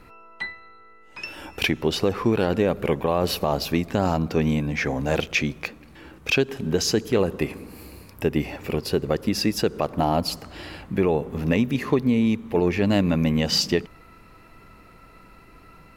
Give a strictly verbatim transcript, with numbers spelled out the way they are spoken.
Při poslechu Rádia Proglas vás vítá Antonín Žolnerčík. Před deseti lety, tedy v roce dva tisíce patnáct, bylo v nejvýchodněji položeném městě